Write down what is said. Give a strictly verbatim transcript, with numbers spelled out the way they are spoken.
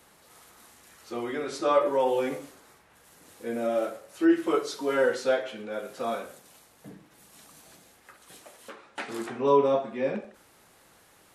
So we're going to start rolling in a three foot square section at a time. So we can load up again.